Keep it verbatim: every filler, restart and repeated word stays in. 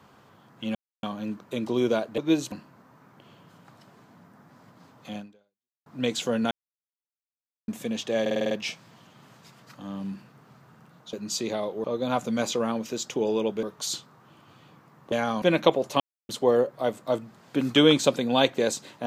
you know, and, and glue that down. And uh, makes for a nice finished edge. Um, so and see how it works. I'm gonna have to mess around with this tool a little bit. Works. Now, been a couple times where I've I've been doing something like this, and